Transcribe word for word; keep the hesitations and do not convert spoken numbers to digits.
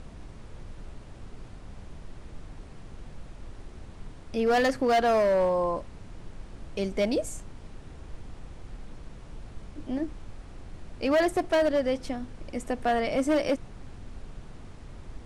Igual has jugado el tenis, ¿no? Igual está padre, de hecho, está padre. Ese es